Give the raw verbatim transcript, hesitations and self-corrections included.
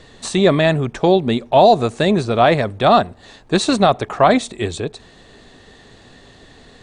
See a man who told me all the things that I have done. This is not the Christ, is it?